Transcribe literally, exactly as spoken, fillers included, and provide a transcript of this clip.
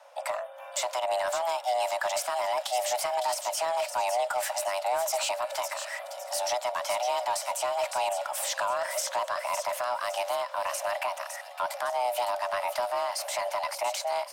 Przeterminowane i niewykorzystane leki wrzucamy do specjalnych pojemników znajdujących się w aptekach. Zużyte baterie do specjalnych pojemników w szkołach, sklepach R T V A G D oraz marketach. Odpady wielogabarytowe, sprzęt elektryczny,